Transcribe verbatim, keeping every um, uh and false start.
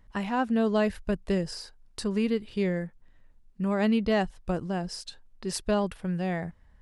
I have no life but this, to lead it here, nor any death but lest, dispelled from there,